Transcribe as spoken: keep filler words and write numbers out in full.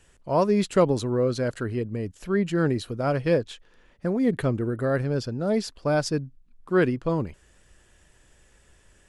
All these troubles arose after he had made three journeys without a hitch, and we had come to regard him as a nice, placid, gritty pony.